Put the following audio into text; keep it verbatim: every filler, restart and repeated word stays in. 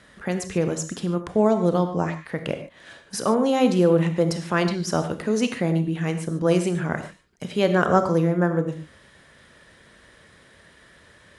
Prince Peerless became a poor little black cricket, whose only idea would have been to find himself a cozy cranny behind some blazing hearth, if he had not luckily remembered the